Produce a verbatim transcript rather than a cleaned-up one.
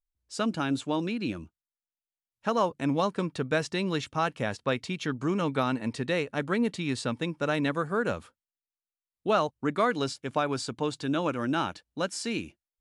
sometimes well medium. Hello and welcome to Best English Podcast by teacher Bruno Gon, and today I bring it to you something that I never heard of. Well, regardless if I was supposed to know it or not, let's see.